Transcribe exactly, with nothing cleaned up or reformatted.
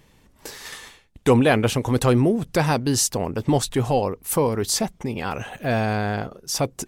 De länder som kommer ta emot det här biståndet måste ju ha förutsättningar. Eh, så att